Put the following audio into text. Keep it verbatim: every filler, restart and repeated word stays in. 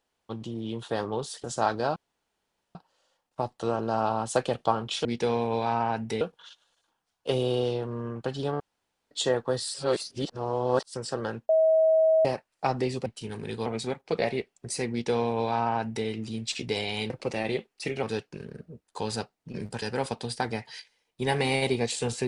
Di Infamous, la saga, fatta dalla Sucker Punch, seguito a The. E mm, praticamente c'è questo istituto essenzialmente che ha dei superpoteri, non mi ricordo i superpoteri, in seguito a degli incidenti, superpoteri, si ricorda mm, cosa in parte, però fatto sta che in America ci sono stati